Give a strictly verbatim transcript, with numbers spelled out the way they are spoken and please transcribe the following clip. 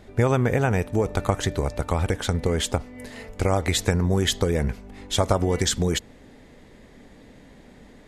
Me olemme eläneet vuotta kaksituhattakahdeksantoista, traagisten muistojen satavuotismuistojen.